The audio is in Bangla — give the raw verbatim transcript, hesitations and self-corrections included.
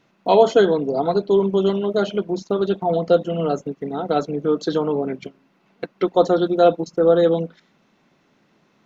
অবশ্যই বন্ধু, আমাদের তরুণ প্রজন্মকে আসলে বুঝতে হবে যে ক্ষমতার জন্য রাজনীতি না, রাজনীতি হচ্ছে জনগণের জন্য। একটু কথা যদি তারা বুঝতে পারে এবং